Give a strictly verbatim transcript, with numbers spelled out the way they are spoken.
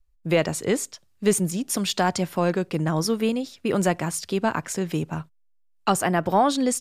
Wer das ist, wissen Sie zum Start der Folge genauso wenig wie unser Gastgeber Axel Weber. Aus einer Branchenliste